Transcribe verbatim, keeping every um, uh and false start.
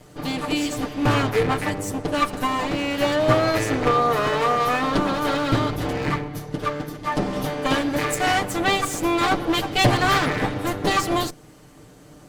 Die Wiesen mag, mach Fetzenkraft, jedes Mal. Dann wird Zeit zu wissen, ob mir gehen an, wird das muss